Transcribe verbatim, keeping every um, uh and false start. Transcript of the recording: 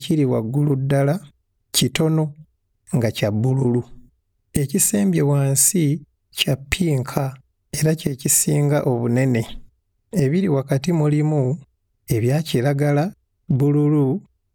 kiri waggulu ddala kitono nga kya bbululu. Ekisembye wansi kya ppinka era kye kisinga obunene. Ebiri wakati mulimu ebya kiragala, bbululu